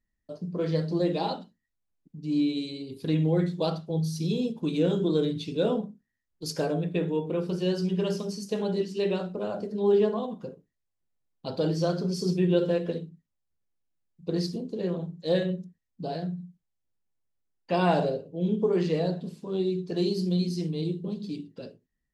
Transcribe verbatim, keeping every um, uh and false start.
um projeto legado de framework quatro ponto cinco e Angular antigão. Os caras me pegou para fazer as migrações do sistema deles legado para tecnologia nova, cara. Atualizar todas essas bibliotecas aí. Por isso que eu entrei lá. É, dá. Cara, um projeto foi três meses e meio com a equipe, cara.